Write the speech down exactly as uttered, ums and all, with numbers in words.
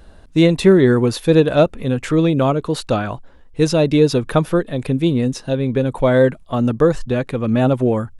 The interior was fitted up in a truly nautical style, his ideas of comfort and convenience having been acquired on the berth deck of a man-of-war.